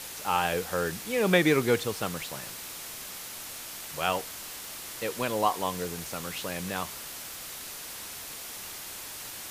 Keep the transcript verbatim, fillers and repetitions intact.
I heard, you know, maybe it'll go till SummerSlam. Well, it went a lot longer than SummerSlam. Now,